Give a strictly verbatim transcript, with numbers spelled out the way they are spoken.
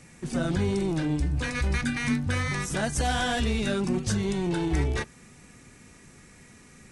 Thamini sasa hali yangu chini.